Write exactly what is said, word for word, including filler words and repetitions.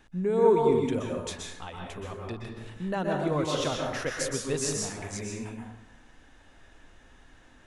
No, you don't, I interrupted. None of your sharp tricks with this magazine.